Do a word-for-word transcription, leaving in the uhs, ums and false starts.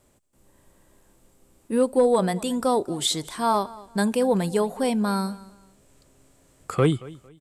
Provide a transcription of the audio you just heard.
如果我们订购五十套，能给我们优惠吗？可以。